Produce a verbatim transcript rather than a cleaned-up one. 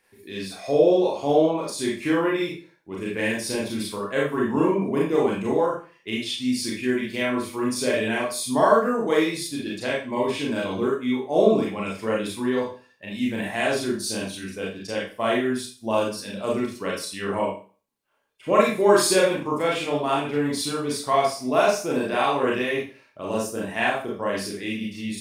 Is whole home security with advanced sensors for every room, window, and door, H D security cameras for inside and out, smarter ways to detect motion that alert you only when a threat is real, and even hazard sensors that detect fires, floods, and other threats to your home. twenty-four seven professional monitoring service costs less than a dollar a day, uh, less than half the price of A D T's